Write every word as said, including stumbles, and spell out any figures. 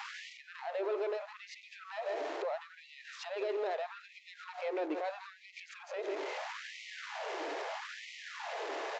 Enable करने तो चलेगा इसमें कैमरा दिखा देता हूँ।